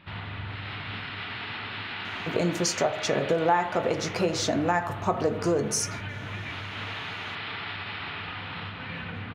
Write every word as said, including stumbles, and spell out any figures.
Infrastructure, the lack of education, lack of public goods.